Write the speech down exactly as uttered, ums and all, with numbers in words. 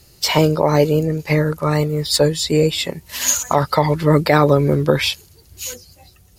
Hang Gliding and Paragliding Association are called Rogallo members.